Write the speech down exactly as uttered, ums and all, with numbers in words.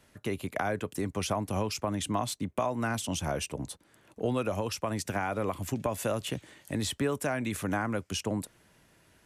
keek ik uit op de imposante hoogspanningsmast die pal naast ons huis stond. Onder de hoogspanningsdraden lag een voetbalveldje en een speeltuin die voornamelijk bestond